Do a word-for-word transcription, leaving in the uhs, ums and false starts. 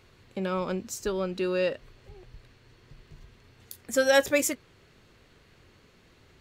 you know, and still undo it. So that's basically